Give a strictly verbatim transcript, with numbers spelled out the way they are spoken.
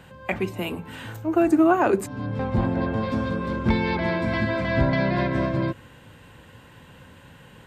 everything. I'm going to go out.